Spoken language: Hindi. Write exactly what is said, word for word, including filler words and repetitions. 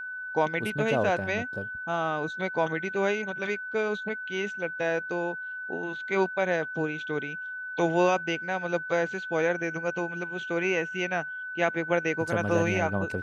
कॉमेडी तो उसमें है ही क्या साथ होता है में। मतलब? हाँ उसमें कॉमेडी तो है ही, मतलब एक उसमें केस लड़ता है तो उसके ऊपर है पूरी स्टोरी। तो वो आप देखना, मतलब ऐसे स्पॉइलर दे दूंगा तो मतलब वो स्टोरी ऐसी है ना कि आप एक बार देखोगे अच्छा, ना मजा तो नहीं ही आएगा आपको। मतलब